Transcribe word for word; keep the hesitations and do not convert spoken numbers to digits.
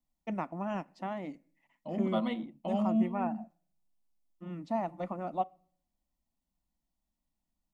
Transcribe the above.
ก็หนักมากใช่โอ้คือตอนไม่โอ้ด้วยความที่ว่าอืมใช่ด้วยความที่ว่าเรา